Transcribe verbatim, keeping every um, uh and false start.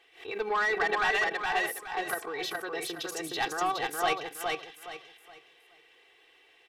The more I read about it, as in preparation for this and just in general, it's like, it's like, it's like,